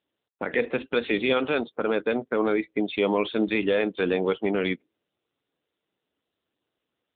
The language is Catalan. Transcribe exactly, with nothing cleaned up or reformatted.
Aquestes precisions ens permeten fer una distinció molt senzilla entre llengües minoritàries.